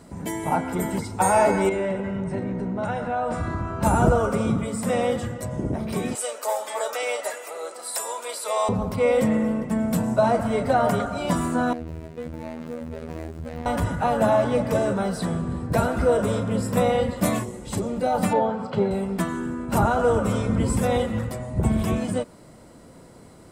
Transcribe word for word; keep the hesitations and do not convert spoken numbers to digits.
Paketisch Alien, sende mal raus. Hallo Lieblingsmensch, ein Krisenkompromiss, dann würdest du mich so konkret. Bei dir kann ich nicht sein, alleine gemeinsam. Danke Lieblingsmensch, schön dass wir uns kennen. Hallo Lieblingsmensch, ein Krisenkompromiss.